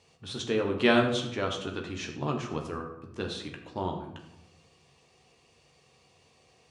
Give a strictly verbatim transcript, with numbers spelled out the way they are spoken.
Missus Dale again suggested that he should lunch with her, but this he declined.